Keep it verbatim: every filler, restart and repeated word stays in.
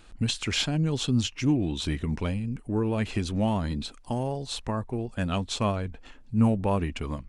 Mister Samuelson's jewels, he complained, were like his wines, all sparkle and outside no body to them.